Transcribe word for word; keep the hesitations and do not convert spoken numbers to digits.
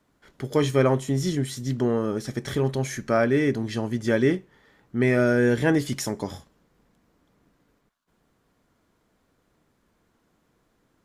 Pourquoi je vais aller en Tunisie? Je me suis dit, bon, euh, ça fait très longtemps que je suis pas allé, et donc j'ai envie d'y aller. Mais euh, rien n'est fixe encore.